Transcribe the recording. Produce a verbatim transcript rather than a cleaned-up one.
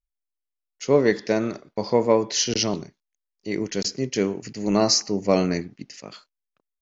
"Człowiek ten pochował trzy żony i uczestniczył w dwunastu walnych bitwach."